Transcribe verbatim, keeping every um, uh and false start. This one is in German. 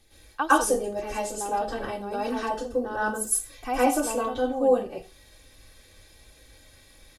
Außerdem wird Kaiserslautern einen neuen Haltepunkt namens Kaiserslautern-Hoheneck